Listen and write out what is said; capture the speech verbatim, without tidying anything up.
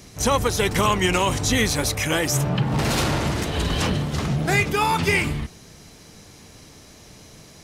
Tough as they come, you know. Jesus Christ. Hey, doggy!